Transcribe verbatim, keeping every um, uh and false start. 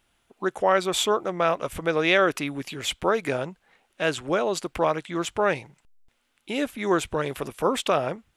requires a certain amount of familiarity with your spray gun as well as the product you are spraying. If you are spraying for the first time,